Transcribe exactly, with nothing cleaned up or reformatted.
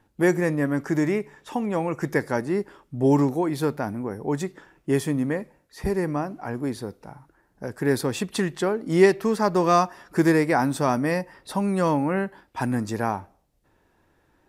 왜 그랬냐면 그들이 성령을 그때까지 모르고 있었다는 거예요. 오직 예수님의 세례만 알고 있었다. 그래서 십칠 절, 이에 두 사도가 그들에게 안수하며 성령을 받는지라.